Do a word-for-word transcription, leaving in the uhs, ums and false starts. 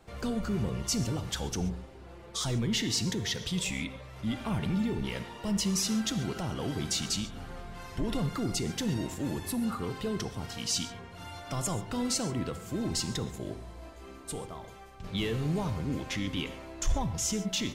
高歌猛进的浪潮中，海门市行政审批局以二零一六年搬迁新政务大楼为契机，不断构建政务服务综合标准化体系，打造高效率的服务型政府，做到言万物之变，创先制